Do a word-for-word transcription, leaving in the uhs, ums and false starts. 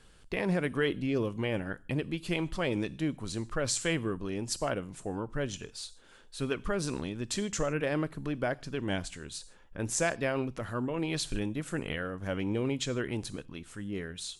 Dan had a great deal of manner, and it became plain that Duke was impressed favorably in spite of former prejudice, so that presently the two trotted amicably back to their masters, and sat down with the harmonious but indifferent air of having known each other intimately for years.